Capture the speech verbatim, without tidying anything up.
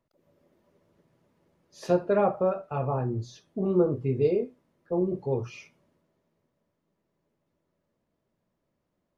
S'atrapa abans un mentider que un coix.